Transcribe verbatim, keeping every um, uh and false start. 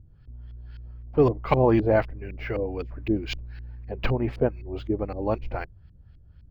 Philip Cawley's afternoon show was reduced, and Tony Fenton was given a lunchtime.